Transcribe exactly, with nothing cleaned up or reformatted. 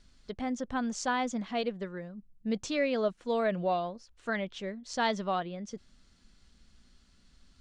Depends upon the size and height of the room, material of floor and walls, furniture, size of audience,